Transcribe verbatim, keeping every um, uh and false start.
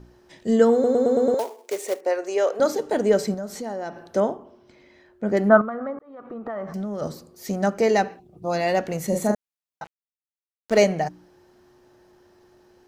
Lo único que se perdió, no se perdió, sino se adaptó, porque normalmente ella pinta desnudos, sino que la, bueno, la princesa prenda.